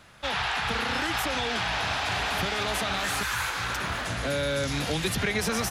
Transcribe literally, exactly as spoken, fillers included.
drei zu null für Lausanne. Ähm, und jetzt bringen sie es